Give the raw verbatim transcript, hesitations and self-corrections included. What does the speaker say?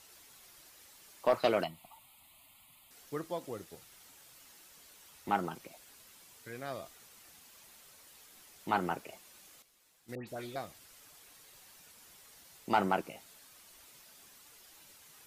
Jorge Lorenzo. Cuerpo a cuerpo. Marc Márquez. Frenada. Marc Márquez. Mentalidad. Marc Márquez.